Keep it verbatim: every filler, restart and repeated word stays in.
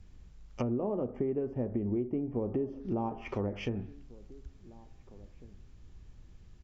A lot of traders have been waiting for this large correction.